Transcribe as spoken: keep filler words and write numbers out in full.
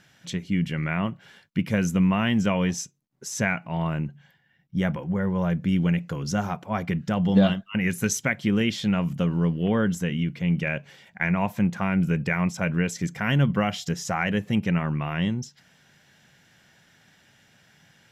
such a huge amount, because the mind's always sat on, yeah, but where will I be when it goes up? Oh, I could double yeah. my money. It's the speculation of the rewards that you can get. And oftentimes the downside risk is kind of brushed aside, I think, in our minds.